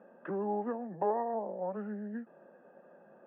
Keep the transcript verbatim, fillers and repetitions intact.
groove your body.